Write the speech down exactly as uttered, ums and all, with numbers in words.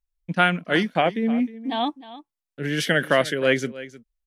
time. Are you copying me? No, no. Or are you just gonna cross your legs and